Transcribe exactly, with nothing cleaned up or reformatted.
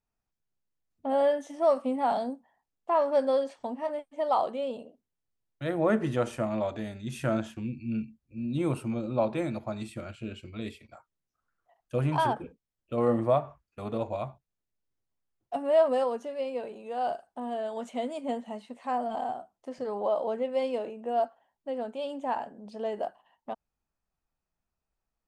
呃，其实我平常大部分都是重看那些老电影。哎，我也比较喜欢老电影。你喜欢什么？嗯，你有什么老电影的话，你喜欢是什么类型的？周星驰、啊。周润发、刘德华。呃，没有没有，我这边有一个，呃，我前几天才去看了，就是我我这边有一个那种电影展之类的。